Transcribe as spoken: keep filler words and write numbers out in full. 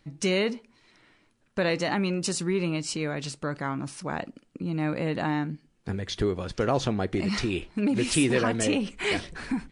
did, but I did. I mean, just reading it to you, I just broke out in a sweat. You know, it. Um, that makes two of us, but it also might be the tea, the tea that I made. Yeah.